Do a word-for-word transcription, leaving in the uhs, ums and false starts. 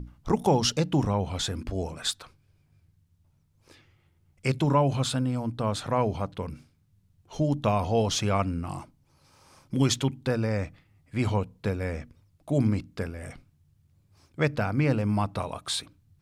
Rukous Etu Rauhasen puolesta. Etu Rauhaseni on taas rauhaton, huutaa Hoosiannaa, muistuttelee, vihottelee, kummittelee, vetää mielen matalaksi.